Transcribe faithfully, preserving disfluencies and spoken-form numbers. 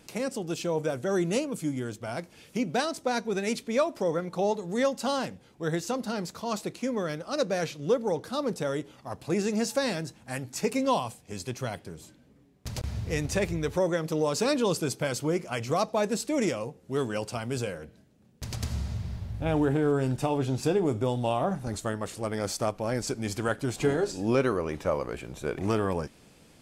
canceled the show of that very name a few years back, he bounced back with an H B O program called Real Time, where his sometimes caustic humor and unabashed liberal commentary are pleasing his fans and ticking off his detractors. In taking the program to Los Angeles this past week, I dropped by the studio where Real Time is aired. And we're here in Television City with Bill Maher. Thanks very much for letting us stop by and sit in these director's chairs. Literally Television City. Literally.